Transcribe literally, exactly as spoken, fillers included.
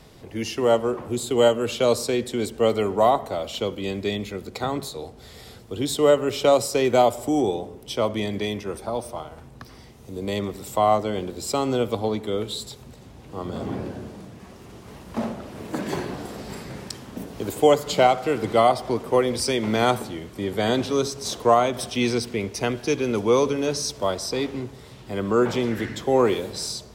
And whosoever, whosoever shall say to his brother, Raca, shall be in danger of the council. But whosoever shall say, Thou fool, shall be in danger of hellfire. In the name of the Father, and of the Son, and of the Holy Ghost. Amen. In the fourth chapter of the Gospel according to Saint Matthew, the evangelist describes Jesus being tempted in the wilderness by Satan and emerging victorious.